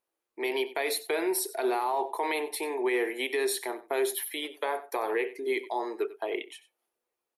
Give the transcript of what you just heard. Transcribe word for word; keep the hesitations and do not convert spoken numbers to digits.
Many pastebins allow commenting where readers can post feedback directly on the page.